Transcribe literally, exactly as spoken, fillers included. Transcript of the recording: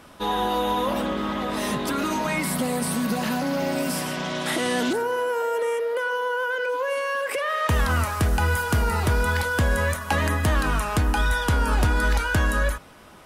Through the wastelands, through the highways, and on.